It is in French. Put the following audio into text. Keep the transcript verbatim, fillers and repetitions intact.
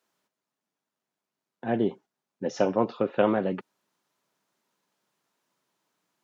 Allez! La servante referma la